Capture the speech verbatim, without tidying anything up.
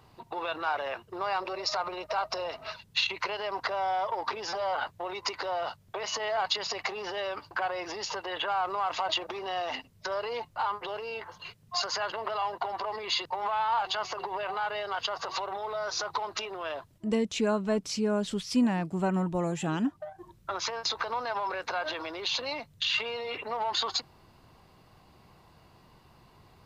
guvernare. Noi am dorit stabilitate și credem că o criză politică peste aceste crize care există deja nu ar face bine țării. Am dorit să se ajungă la un compromis și cumva această guvernare în această formulă să continue. Deci veți susține guvernul Bolojan? În sensul că nu ne vom retrage miniștrii și nu vom susține